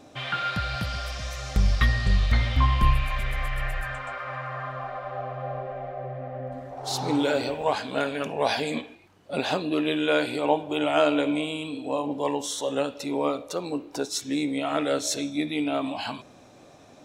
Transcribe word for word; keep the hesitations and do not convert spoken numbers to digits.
بسم الله الرحمن الرحيم الحمد لله رب العالمين وأفضل الصلاة وأتم التسليم على سيدنا محمد